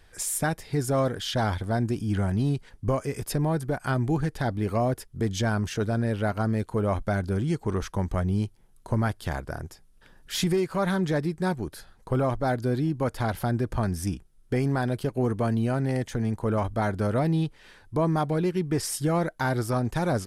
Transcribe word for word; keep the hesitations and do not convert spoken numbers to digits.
صد هزار شهروند ایرانی با اعتماد به انبوه تبلیغات به جمع شدن رقم کلاهبرداری کوروش کمپانی کمک کردند. شیوه کار هم جدید نبود. کلاهبرداری با ترفند پانزی، به این معنا که قربانیان چنین کلاهبردارانی با مبالغی بسیار ارزانتر از